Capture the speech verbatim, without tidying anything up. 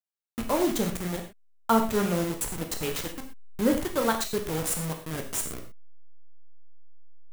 The old gentleman, after a moment's hesitation, lifted the latch of the door somewhat nervously.